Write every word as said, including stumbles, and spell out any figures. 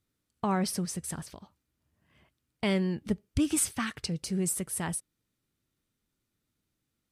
are so successful. And the biggest factor to his success